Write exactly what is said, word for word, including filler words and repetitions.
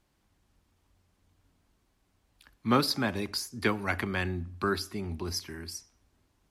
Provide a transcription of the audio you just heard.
Most medics don't recommend bursting blisters.